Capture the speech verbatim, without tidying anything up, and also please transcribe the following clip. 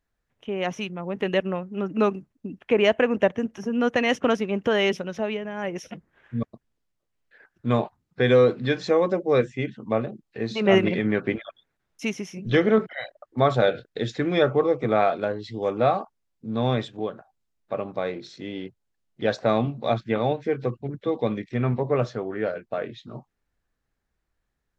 Que así, me hago entender, no, no, no, quería preguntarte, entonces no tenías conocimiento de eso, no sabía nada de eso. No, no, pero yo si algo te puedo decir, ¿vale? Es Dime, a mí, dime. en mi opinión. Sí, sí, sí. Yo creo que, vamos a ver, estoy muy de acuerdo que la, la desigualdad no es buena para un país y, y hasta un, hasta llegado a un cierto punto condiciona un poco la seguridad del país, ¿no?